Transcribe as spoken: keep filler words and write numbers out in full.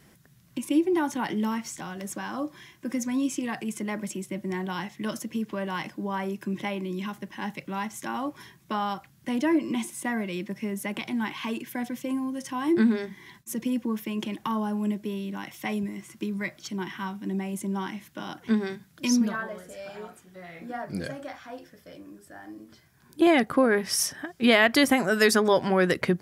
It's even down to like lifestyle as well, because when you see like these celebrities living their life, lots of people are like, why are you complaining, you have the perfect lifestyle? But they don't necessarily, because they're getting like hate for everything all the time. Mm-hmm. So people are thinking, oh, I want to be like famous, to be rich and like have an amazing life, but mm-hmm. in it's reality, yeah, because yeah. they get hate for things. And yeah, of course. Yeah, I do think that there's a lot more that could